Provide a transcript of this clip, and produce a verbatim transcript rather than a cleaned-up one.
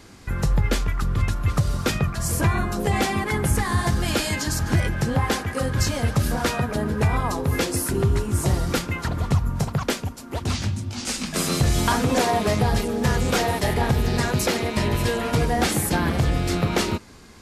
Under the gun, under the gun, I'm swimming through the sun.